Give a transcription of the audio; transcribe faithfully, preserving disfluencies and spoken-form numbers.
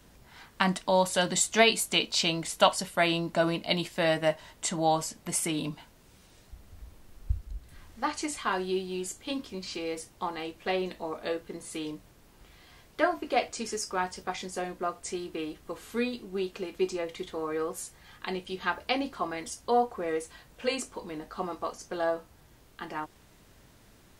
And also the straight stitching stops the fraying going any further towards the seam. That is how you use pinking shears on a plain or open seam. Don't forget to subscribe to Fashion Sewing Blog T V for free weekly video tutorials, and if you have any comments or queries, please put me in the comment box below, and I'll